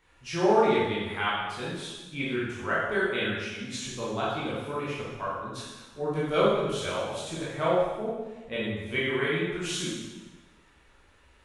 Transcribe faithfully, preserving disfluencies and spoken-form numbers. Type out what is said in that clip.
Majority of the inhabitants either direct their energies to the letting of furnished apartments or devote themselves to the healthful and invigorating pursuit